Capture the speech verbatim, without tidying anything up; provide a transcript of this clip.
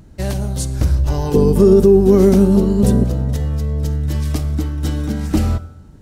All over the world.